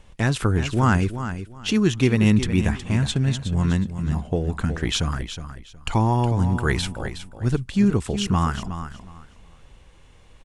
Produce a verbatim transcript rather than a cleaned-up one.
As for his wife, she was given in to be the handsomest woman in the whole countryside, tall and graceful, with a beautiful smile.